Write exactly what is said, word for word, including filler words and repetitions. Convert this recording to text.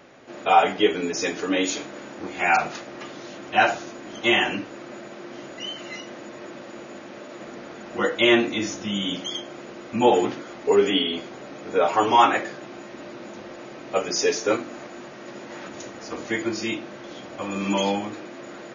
uh, given this information. We have F N, where N is the mode, or the, the harmonic of the system. So frequency of the mode